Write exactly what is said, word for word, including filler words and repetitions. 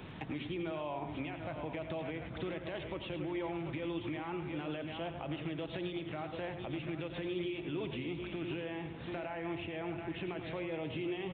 Myślimy o miastach powiatowych, które też potrzebują wielu zmian na lepsze, abyśmy docenili pracę, abyśmy docenili ludzi, którzy starają się utrzymać swoje rodziny.